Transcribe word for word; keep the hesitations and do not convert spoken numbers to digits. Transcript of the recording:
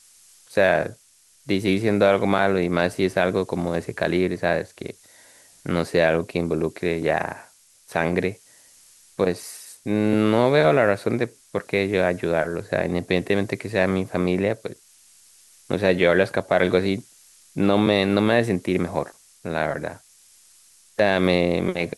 O sea, de seguir siendo algo malo y más si es algo como de ese calibre, ¿sabes? Que no sea algo que involucre ya sangre, pues no veo la razón de por qué yo ayudarlo. O sea, independientemente que sea mi familia, pues, o sea, ayudarlo a escapar algo así, no me, no me hace sentir mejor, la verdad. O sea, me, me,